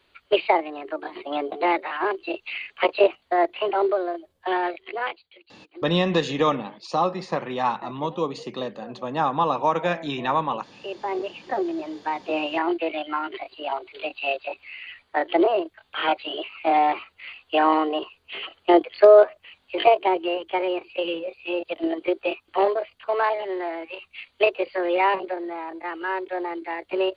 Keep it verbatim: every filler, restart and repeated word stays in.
一下人都把生意的打起，而且听到不了呃那 Venien de Girona, Salt i Sarrià, amb moto o bicicleta. Ens banyàvem a la Gorga i dinàvem a la... Sí, venien de Yaoundé, Manta, Yaoundé, Cheche. També, Haji, Yaoundé. So, Jessica, que queria se se germanamente, bombas tomaram, mete so Yaoundé, Damando, Nanda, Tene,